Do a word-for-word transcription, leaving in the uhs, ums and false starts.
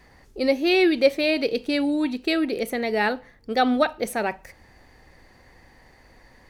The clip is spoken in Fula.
ina heewi defeede e kewuuji kewɗi e Sénégal ngam waɗde sarak.